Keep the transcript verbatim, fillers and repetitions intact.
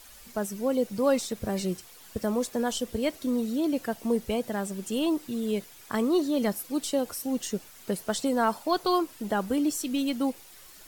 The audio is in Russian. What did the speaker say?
позволит дольше прожить, потому что наши предки не ели, как мы, пять раз в день, и они ели от случая к случаю, то есть пошли на охоту, добыли себе еду,